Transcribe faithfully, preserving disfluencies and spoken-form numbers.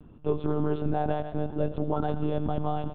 Those rumors and that accident led to one idea in my mind.